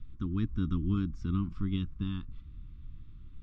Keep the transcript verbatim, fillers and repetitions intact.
the width of the wood, so don't forget that.